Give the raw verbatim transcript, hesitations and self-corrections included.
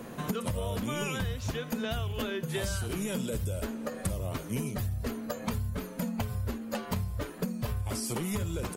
حصريا لدى ترانيم حصريا لدى